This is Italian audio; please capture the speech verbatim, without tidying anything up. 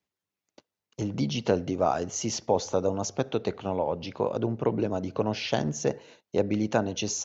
Il digital divide si sposta da un aspetto tecnologico ad un problema di conoscenze e abilità necessarie